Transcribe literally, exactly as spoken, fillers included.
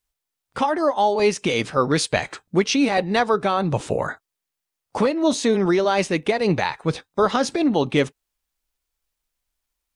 Carter always gave her respect, which she had never gotten before. Quinn will soon realize that getting back with her husband will give